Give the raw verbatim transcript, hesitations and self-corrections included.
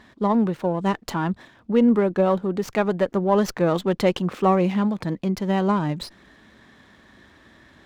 Long before that time, Winborough girl who discovered that the Wallace girls were taking Florrie Hamilton into their lives.